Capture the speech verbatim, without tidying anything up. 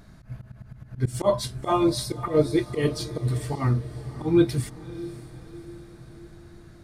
The fox bounced across the edge of the farm, only to